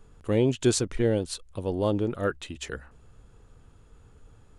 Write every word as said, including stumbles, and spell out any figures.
Strange disappearance of a London art teacher.